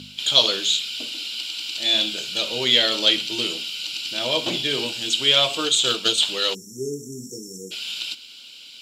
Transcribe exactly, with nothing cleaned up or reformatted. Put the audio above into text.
colors and the O E R light blue. Now what we do is we offer a service where